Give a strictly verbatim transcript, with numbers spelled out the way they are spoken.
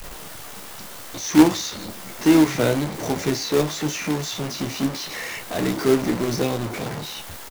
Source: Théophane, professeur socio-scientifique à l'École des beaux-arts de Paris.